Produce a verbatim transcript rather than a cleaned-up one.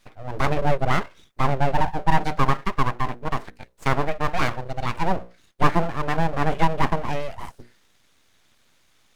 dalle volverá, dalle volverá para preparar para para buat. Sabu de kami akan menjelaskan. Lakum amanan manusia lakum